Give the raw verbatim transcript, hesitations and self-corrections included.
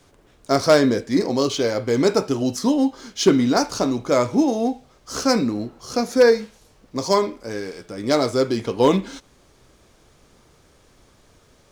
אך האמת היא, אומר שבאמת התירוץ הוא שמילת חנוכה הוא חנו כ"ה. נכון? את העניין הזה בעיקרון